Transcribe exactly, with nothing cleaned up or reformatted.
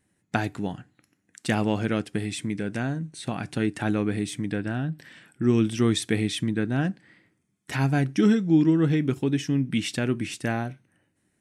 بگوان، جواهرات بهش میدادن، ساعتهای طلا بهش میدادن، رولز رویس بهش میدادن، توجه گورو رو هی به خودشون بیشتر و بیشتر